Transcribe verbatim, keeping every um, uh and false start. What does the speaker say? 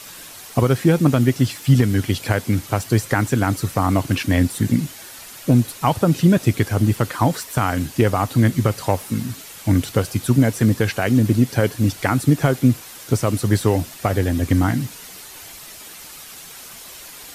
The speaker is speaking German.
Aber dafür hat man dann wirklich viele Möglichkeiten, fast durchs ganze Land zu fahren, auch mit schnellen Zügen. Und auch beim Klimaticket haben die Verkaufszahlen die Erwartungen übertroffen. Und dass die Zugnetze mit der steigenden Beliebtheit nicht ganz mithalten, das haben sowieso beide Länder gemein.